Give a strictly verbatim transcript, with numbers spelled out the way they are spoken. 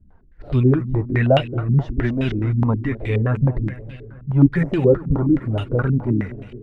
Sunil छेत्रीला Spanish premier लीगमध्ये खेळण्यासाठी यूकेचे work permit नाकारले गेले.